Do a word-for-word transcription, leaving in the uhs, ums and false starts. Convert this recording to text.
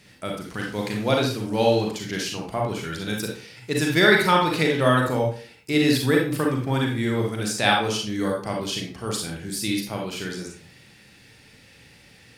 of the print book, and what is the role of traditional publishers? And it's a it's a very complicated article. It is written from the point of view of an established New York publishing person who sees publishers as